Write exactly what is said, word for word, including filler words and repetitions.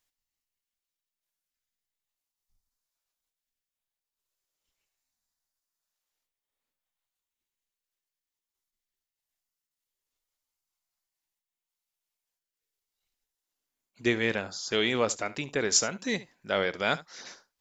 De veras, se oye bastante interesante, la verdad.